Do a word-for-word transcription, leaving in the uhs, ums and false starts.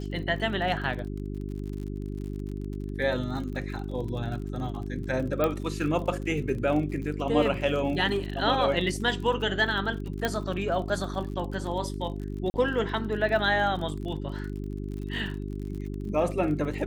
انت هتعمل اي حاجه. فعلا عندك حق والله، انا اقتنعت. انت انت بقى بتخش المطبخ تهبط بقى، ممكن تطلع مره حلوه ممكن يعني تطلع مره اه وحشه. السماش برجر ده انا عملته بكذا طريقه وكذا خلطه وكذا وصفه، وكله الحمد لله جه معايا مظبوطه. ده اصلا انت بتحب